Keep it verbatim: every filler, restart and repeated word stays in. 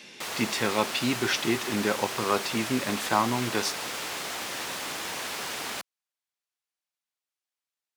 Die Therapie besteht in der operativen Entfernung des